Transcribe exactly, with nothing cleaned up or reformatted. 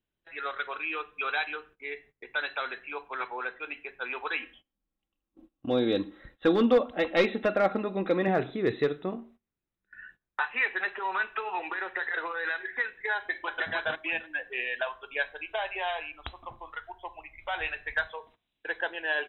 y los recorridos y horarios que están establecidos por la población y que es sabido por ellos. Muy bien. Segundo, ahí se está trabajando con camiones aljibe, ¿cierto? Así es, en este momento Bomberos está a cargo de la emergencia, se encuentra acá también eh, la autoridad sanitaria y nosotros con recursos municipales, en este caso tres camiones